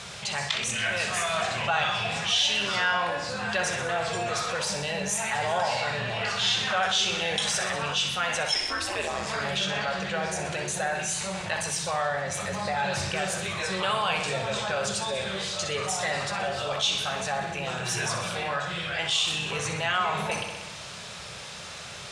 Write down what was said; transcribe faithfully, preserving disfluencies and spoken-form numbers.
Protect these kids, but she now doesn't know who this person is at all anymore. She thought she knew. So, I mean, she finds out the first bit of information about the drugs and thinks that's that's as far as, as bad as it gets. There's no idea that it goes to the to the extent of what she finds out at the end of season four, and she is now thinking.